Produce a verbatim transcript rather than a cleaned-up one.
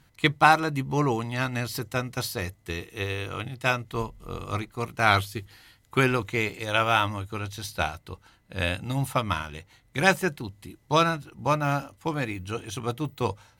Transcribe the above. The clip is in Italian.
che parla di Bologna nel settantasette. Eh, ogni tanto eh, ricordarsi quello che eravamo e cosa c'è stato eh, non fa male. Grazie a tutti, buona, buona pomeriggio e soprattutto